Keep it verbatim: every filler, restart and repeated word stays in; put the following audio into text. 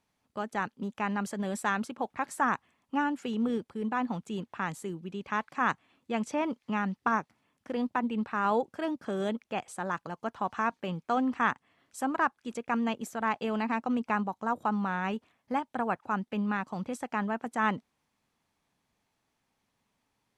ก็จะมีการนำเสนอสามสิบหกทักษะงานฝีมือพื้นบ้านของจีนผ่านสื่อวิดิทัศน์ค่ะอย่างเช่นงานปักเครื่องปั้นดินเผาเครื่องเขินแกะสลักแล้วก็ทอผ้าเป็นต้นค่ะสำหรับกิจกรรมในอิสราเอลนะคะก็มีการบอกเล่าความหมายและประวัติความเป็นมาของเทศกาลไหว้พระจันทร์